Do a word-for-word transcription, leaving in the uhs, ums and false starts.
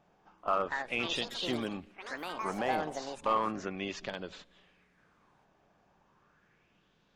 of, of ancient human remains, remains bones, and bones and these kind of